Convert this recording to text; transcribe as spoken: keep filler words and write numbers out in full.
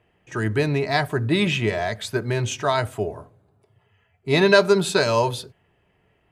been the aphrodisiacs that men strive for. In and of themselves,